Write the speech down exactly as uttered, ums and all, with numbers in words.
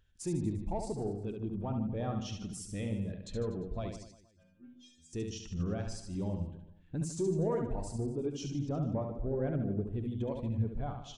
It seemed impossible that with one bound she could span that terrible place, reach the sedged morass beyond, and still more impossible that it should be done by the poor animal with Heavy Dot in her pouch.